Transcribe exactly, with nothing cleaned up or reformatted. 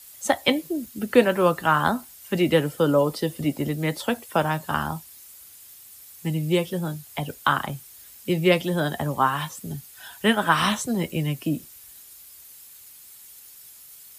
så enten begynder du at græde, fordi det har du fået lov til, fordi det er lidt mere trygt for dig at græde. Men i virkeligheden er du ej. I virkeligheden er du rasende. Og den rasende energi,